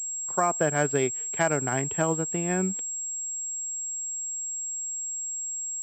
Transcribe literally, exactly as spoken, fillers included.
crop that has a cat o' nine tails at the end.